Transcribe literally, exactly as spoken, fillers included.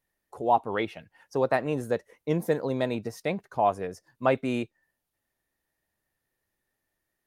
cooperation. So what that means is that infinitely many distinct causes might be